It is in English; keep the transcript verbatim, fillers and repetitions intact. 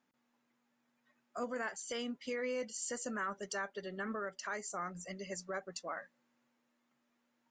Over that same period, Sisamouth adapted a number of Thai songs into his repertoire.